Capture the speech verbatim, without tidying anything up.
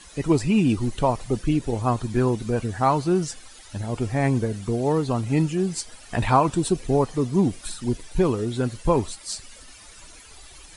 It was he who taught the people how to build better houses, and how to hang their doors on hinges, and how to support the roofs with pillars and posts.